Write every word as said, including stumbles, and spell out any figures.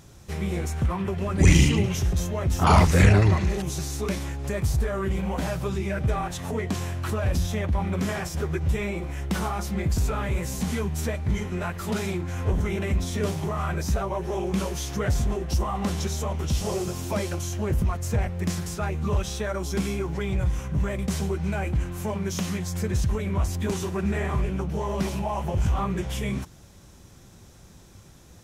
I'm the one that choose. Swipe, swipe, swipe, my moves are slick. Dexterity more heavily, I dodge quick. Class champ, I'm the master of the game. Cosmic science, skill tech mutant, I claim. Arena and chill grind, that's how I roll. No stress, no drama, just on patrol. The fight, I'm swift, my tactics excite. Lost shadows in the arena, ready to ignite. From the streets to the screen, my skills are renowned. In the world of Marvel, I'm the king.